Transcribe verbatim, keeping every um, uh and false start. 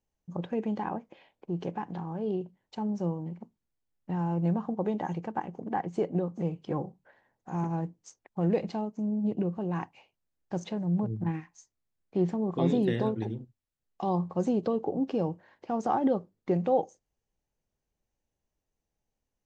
có thuê biên đạo ấy, thì cái bạn đó thì trong giờ à, nếu mà không có biên đạo thì các bạn cũng đại diện được để kiểu à, huấn luyện cho những đứa còn lại, tập cho nó mượt Ừ. mà. Thì xong rồi có Tôi nghĩ gì thế tôi hợp lý. cũng ờ có gì tôi cũng kiểu theo dõi được tiến độ.